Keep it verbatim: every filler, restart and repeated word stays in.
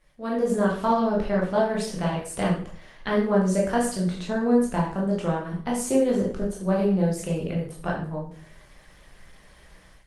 One does not follow a pair of lovers to that extent, and one is accustomed to turn one's back on the drama as soon as it puts a wedding nosegay in its buttonhole.